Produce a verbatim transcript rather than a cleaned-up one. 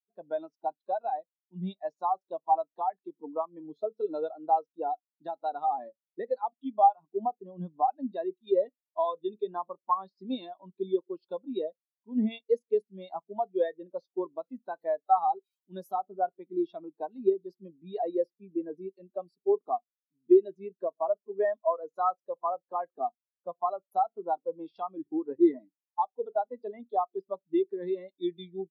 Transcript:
का बैलेंस खर्च कर रहा है उन्हें एहसास कफालत कार्ड के प्रोग्राम में मुसलसल नजरअंदाज किया जाता रहा है। लेकिन अब की बार हुकूमत ने उन्हें वार्निंग जारी की है और जिनके नाम पर पांच सिमें हैं उनके लिए खुशखबरी है कि उन्हें इस केस में हुकूमत जो है जिनका स्कोर बत्तीस तक है ताहाल उन्हें सात हजार रुपए के लिए शामिल कर ली है, जिसमें B I S P Benazir income support का बेनजीर कफालत प्रोग्राम और एहसास कफालत कार्ड का कफालत सात हजार रुपए में शामिल हो रहे हैं। आपको बताते चलें कि आप इस वक्त देख रहे हैं ई डी यू